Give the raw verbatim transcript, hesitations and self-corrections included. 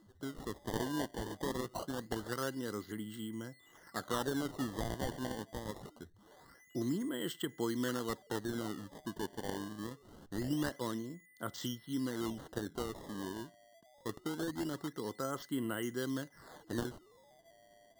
se trojí ortodoxně bezradně rozhlížíme a klademe si závažné otázky. Umíme ještě pojmenovat povinnou úctu ke krajině? Víme o ní a cítíme její skryté síly? Odpovědi na tyto otázky najdeme hned